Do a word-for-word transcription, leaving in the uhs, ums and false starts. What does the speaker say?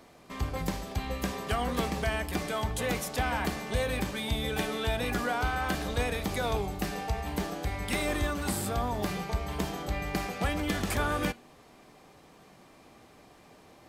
Don't look back and don't take stock. Let it reel and let it rock. Let it go. Get in the zone when you're coming.